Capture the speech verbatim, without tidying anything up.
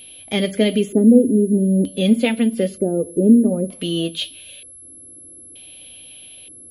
And it's going to be Sunday evening in San Francisco in North Beach.